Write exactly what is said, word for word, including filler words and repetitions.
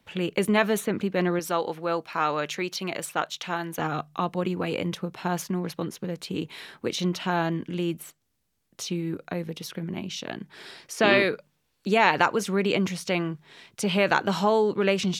It's never simply been a result of willpower. Treating it as such turns out our body weight into a personal responsibility, which in turn leads to over-discrimination. So, mm. yeah, that was really interesting to hear that. The whole relationship